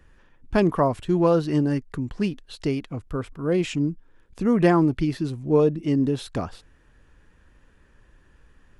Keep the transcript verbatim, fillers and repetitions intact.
Pencroft, who was in a complete state of perspiration, threw down the pieces of wood in disgust.